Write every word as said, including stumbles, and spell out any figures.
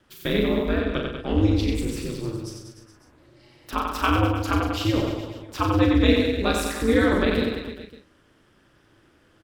fade a little bit, but only Jesus heals wounds. Time, time, time will heal. Time will maybe make it less clear or make it